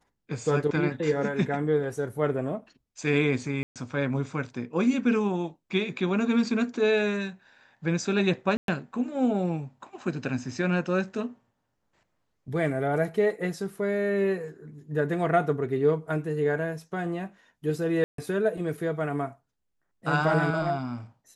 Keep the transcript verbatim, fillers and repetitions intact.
cuando tuviste y exactamente. ahora el cambio debe ser fuerte, ¿no? Sí, sí, eso fue muy fuerte. Oye, pero qué, qué bueno que mencionaste Venezuela y España. ¿Cómo, cómo fue tu transición a todo esto? Bueno, la verdad es que eso fue, ya tengo rato, porque yo antes de llegar a España, yo salí de Venezuela y me fui a Panamá. En Panamá, Ah.